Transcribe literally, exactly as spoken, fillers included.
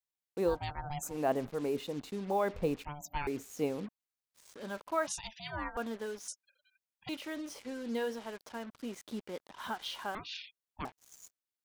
We will be releasing that information to more patrons very soon. And of course, if you are one of those patrons who knows ahead of time, please keep it hush hush. Yes.